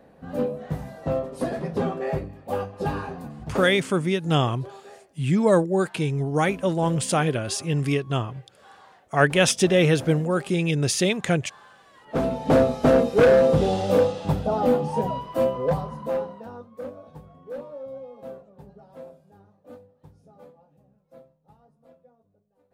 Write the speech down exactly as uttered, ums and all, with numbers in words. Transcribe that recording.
Pray for Vietnam. You are working right alongside us in Vietnam. Our guest today has been working in the same country.